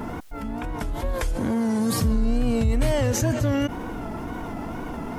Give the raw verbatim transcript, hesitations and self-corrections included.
सीने से तुम